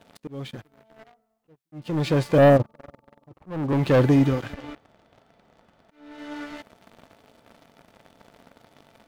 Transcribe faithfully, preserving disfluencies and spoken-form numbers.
باشه کسی که نشسته حتما گم کرده ای داره.